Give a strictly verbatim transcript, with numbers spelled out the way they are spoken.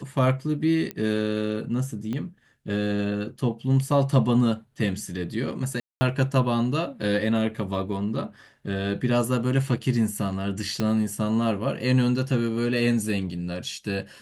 farklı bir e, nasıl diyeyim e, toplumsal tabanı temsil ediyor. Mesela en arka tabanda, e, en arka vagonda e, biraz daha böyle fakir insanlar, dışlanan insanlar var. En önde tabii böyle en zenginler işte